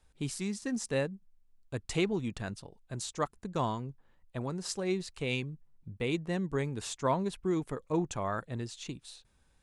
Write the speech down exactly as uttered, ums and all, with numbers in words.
He seized instead a table utensil and struck the gong, and when the slaves came, bade them bring the strongest brew for O Tar and his chiefs.